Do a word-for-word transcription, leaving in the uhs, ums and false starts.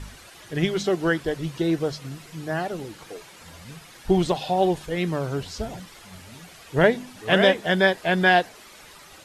And he was so great that he gave us Natalie Cole, mm-hmm. who was a Hall of Famer herself, mm-hmm. right? right? And that and that and that